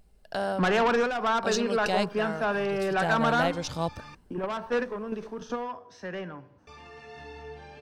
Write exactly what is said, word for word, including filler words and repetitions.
Um, María Guardiola va a pedir la confianza de la Cámara y lo va a hacer con un discurso sereno.